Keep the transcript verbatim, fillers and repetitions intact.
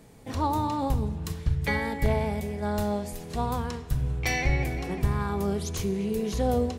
Home, my daddy lost the farm when I was two years old.